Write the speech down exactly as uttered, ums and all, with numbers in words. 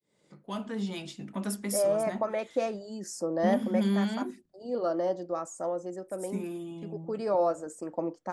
Quanta gente, quantas pessoas, É, né? como é que é isso, né? Como é que tá essa Uhum, fila, né, de doação? Às vezes eu também fico sim. curiosa, assim, como que tá